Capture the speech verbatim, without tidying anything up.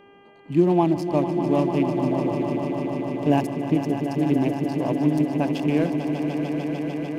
You don't want to start welding plastic pieces. It's really messy, so I will just touch here.